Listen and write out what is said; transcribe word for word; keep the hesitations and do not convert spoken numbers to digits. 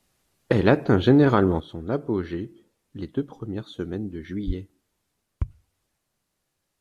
Elle atteint généralement son apogée les deux premières semaines de juillet.